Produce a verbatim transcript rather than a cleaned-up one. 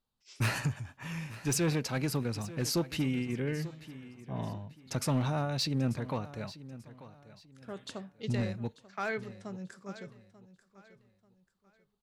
이제 슬슬 자기소개서 에스오피를 어, 작성을 하시면 될 것 같아요. 그렇죠. 이제 네, 뭐, 가을부터는 그거죠.